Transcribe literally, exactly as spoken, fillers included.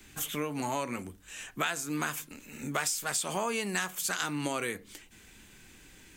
نفس رو مهار نمود و از مف... وسوسه های نفس اماره